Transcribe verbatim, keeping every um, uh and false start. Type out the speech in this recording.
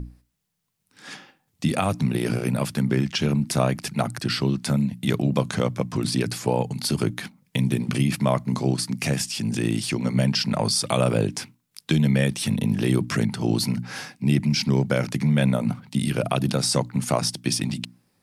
Die Atemlehrerin auf dem Bildschirm zeigt nackte Schultern, ihr Oberkörper pulsiert vor und zurück. In den briefmarkengroßen Kästchen sehe ich junge Menschen aus aller Welt. Dünne Mädchen in Leoprint-Hosen, neben schnurrbärtigen Männern, die ihre Adidas-Socken fast bis in die